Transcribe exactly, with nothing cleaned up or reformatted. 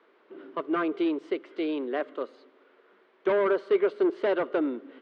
of nineteen sixteen left us. Dora Sigerson said of them,